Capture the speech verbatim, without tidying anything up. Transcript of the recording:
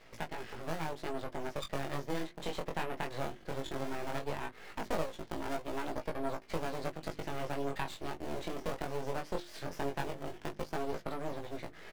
tak jak wywołał się, może to na troszkę zdjąć. Oczywiście pytamy także, którzy uczniowie mają alergię, a, a sporo uczniów tą alergię ma, no bo wtedy może się zdarzyć, że podczas pisania egzaminu kasz, nie? Musimy z tej okazji wzywać służb sanitarnych, bo tak postanowił rozporządzenie, żebyśmy się